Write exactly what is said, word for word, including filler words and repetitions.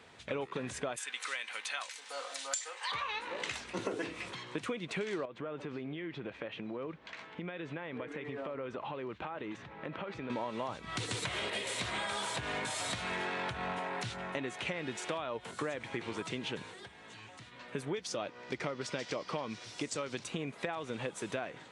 at Auckland Sky City Grand Hotel. The twenty-two-year-old's relatively new to the fashion world. He made his name by taking photos at Hollywood parties and posting them online. And his candid style grabbed people's attention. His website, the cobra snake dot com, gets over ten thousand hits a day.